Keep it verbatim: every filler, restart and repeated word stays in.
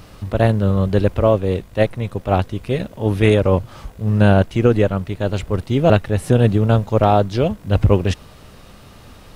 Comprendono delle prove tecnico-pratiche, ovvero un tiro di arrampicata sportiva, la creazione di un ancoraggio da progressione